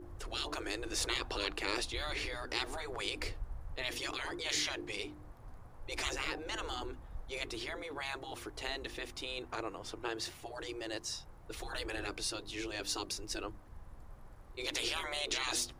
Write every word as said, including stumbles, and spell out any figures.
Welcome into the Snap Podcast. You're here every week, and if you aren't, you should be, because at minimum, you get to hear me ramble for ten to fifteen, I don't know, sometimes forty minutes. The forty minute episodes usually have substance in them. You get to hear me just